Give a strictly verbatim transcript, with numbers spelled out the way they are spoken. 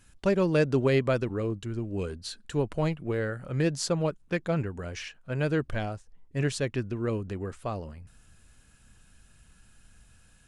Plato led the way by the road through the woods to a point where, amid somewhat thick underbrush, another path intersected the road they were following.